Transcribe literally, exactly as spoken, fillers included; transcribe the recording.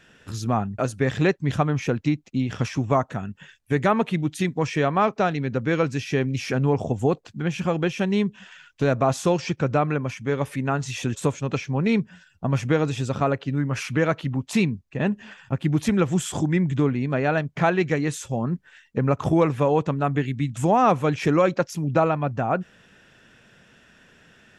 זמן. אז בהחלט תמיכה ממשלתית היא חשובה כאן. וגם הקיבוצים, כמו שאמרת, אני מדבר על זה שהם נשענו על חובות במשך הרבה שנים. אתה יודע, בעשור שקדם למשבר הפיננסי של סוף שנות ה-שמונים, המשבר הזה שזכה לכינוי משבר הקיבוצים, כן? הקיבוצים לבו סכומים גדולים, היה להם קל לגייס הון, הם לקחו הלוואות אמנם בריבית גבוהה, אבל שלא הייתה צמודה למדד,